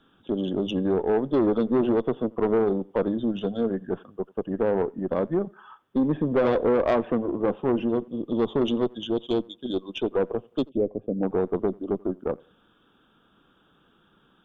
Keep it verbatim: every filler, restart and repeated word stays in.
živio ovdje. Jedan dio života sam proveo u Parizu i Ženevi gdje sam doktorirao i radio. I mislim da, ali sam za svoj život, za svoj život i život svoje obitelji odlučio da odrasti Split, iako sam mogao odabrati bilo koji grad.